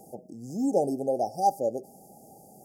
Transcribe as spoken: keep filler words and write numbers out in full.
You don't even know the half of it.